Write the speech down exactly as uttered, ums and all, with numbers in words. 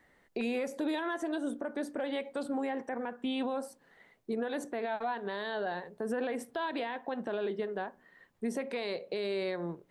Y estuvieron haciendo sus propios proyectos muy alternativos y no les pegaba nada. Entonces la historia, cuenta la leyenda, dice que eh,